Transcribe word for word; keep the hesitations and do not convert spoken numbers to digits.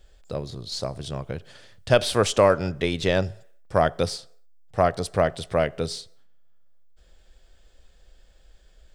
that was a savage knockout. Tips for starting DJing: practice, practice, practice, practice.